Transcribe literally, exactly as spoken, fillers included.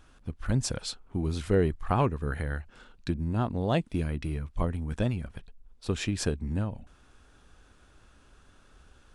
The princess, who was very proud of her hair, did not like the idea of parting with any of it, so she said no.